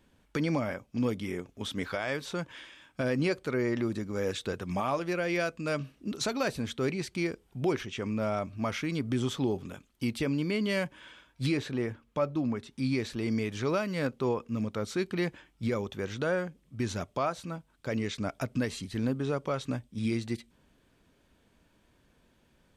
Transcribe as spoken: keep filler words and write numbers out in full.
Понимаю, многие усмехаются, некоторые люди говорят, что это маловероятно. Согласен, что риски больше, чем на машине, безусловно. И тем не менее, если подумать и если иметь желание, то на мотоцикле, я утверждаю, безопасно, конечно, относительно безопасно ездить